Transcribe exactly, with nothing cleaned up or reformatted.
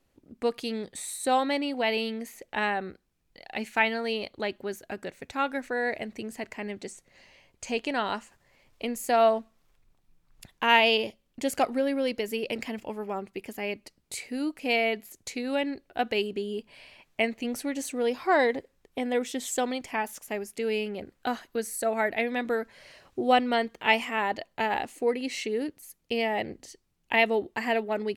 booking so many weddings. Um, I finally like was a good photographer and things had kind of just taken off. And so I just got really, really busy and kind of overwhelmed because I had two kids, two and a baby, and things were just really hard. And there was just so many tasks I was doing, and oh, it was so hard. I remember one month I had uh, forty shoots, and I have a I had a one week